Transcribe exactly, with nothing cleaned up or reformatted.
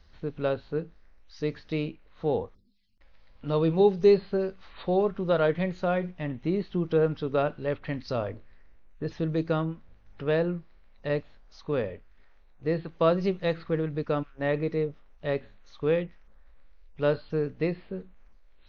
plus sixty-four. Now we move this uh, four to the right hand side and these two terms to the left hand side. This will become twelve x squared. This positive x squared will become negative x squared plus uh, this